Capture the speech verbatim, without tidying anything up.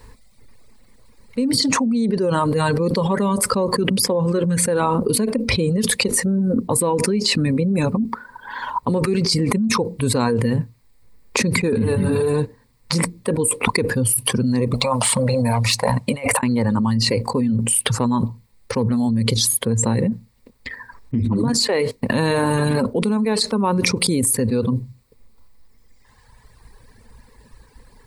Benim için çok iyi bir dönemdi yani böyle daha rahat kalkıyordum sabahları mesela. Özellikle peynir tüketimim azaldığı için mi bilmiyorum. Ama böyle cildim çok düzeldi. Çünkü Hı hı. e, ciltte bozukluk yapıyor süt ürünleri biliyor musun bilmiyorum işte. İnekten gelen ama aynı şey koyun sütü falan problem olmuyor keçi sütü vesaire. Hı hı. Ama şey e, o dönem gerçekten ben de çok iyi hissediyordum.